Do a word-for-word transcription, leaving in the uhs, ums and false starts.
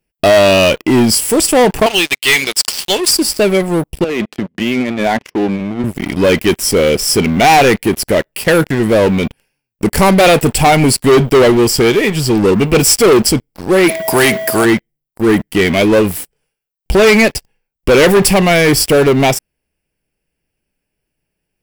uh, is, first of all, probably the game that's closest I've ever played to being an actual movie. Like, it's uh, cinematic, it's got character development. The combat at the time was good, though I will say it ages a little bit, but it's still, it's a great, great, great, great game. I love playing it, but every time I start a Mass